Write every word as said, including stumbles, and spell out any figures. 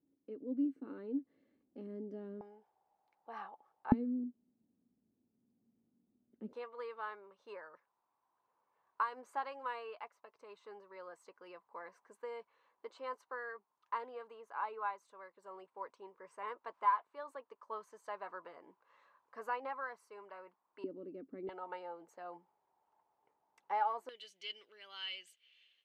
It will be fine. And, um, wow, I'm, I can't believe I'm here. I'm setting my expectations realistically, of course, because the, the chance for any of these I U Is to work is only fourteen percent, but that feels like the closest I've ever been, because I never assumed I would be able to get pregnant on my own. So I also just didn't realize